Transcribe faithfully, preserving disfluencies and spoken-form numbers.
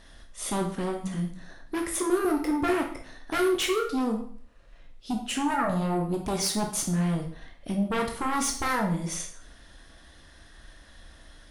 said Valentine. Maximilian, come back, I entreat you. He drew near with a sweet smile, and bought for his palace